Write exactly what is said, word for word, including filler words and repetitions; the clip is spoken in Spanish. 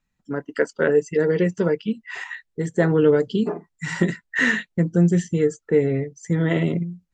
matemáticas para decir, a ver, esto va aquí, este ángulo va aquí. Entonces, sí, este, sí me,